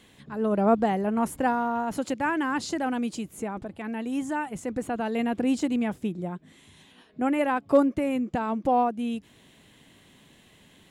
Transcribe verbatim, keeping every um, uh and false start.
Allora, vabbè, la nostra società nasce da un'amicizia, perché Annalisa è sempre stata allenatrice di mia figlia. Non era contenta un po' di